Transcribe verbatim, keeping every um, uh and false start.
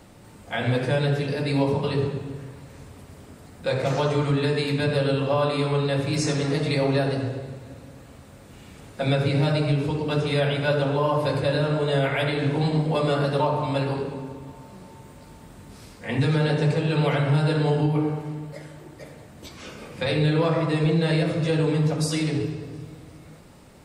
عن مكانة الأب وفضله. ذاك الرجل الذي بذل الغالي والنفيس من أجل أولاده. أما في هذه الخطبة يا عباد الله فكلامنا عن الأم وما أدراكم ما الأم. عندما نتكلم عن هذا الموضوع فإن الواحد منا يخجل من تقصيره،